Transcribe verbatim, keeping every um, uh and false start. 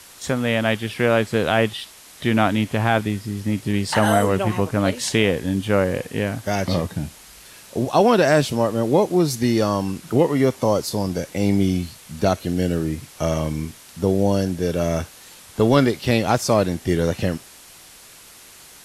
recently, and I just realized that I just do not need to have these. These need to be somewhere oh, where people can like see it and enjoy it. Yeah. Gotcha. Oh, okay. I wanted to ask you, Mark, man, what was the um, what were your thoughts on the Amy documentary? Um, the one that uh, the one that came, I saw it in theaters. I can't.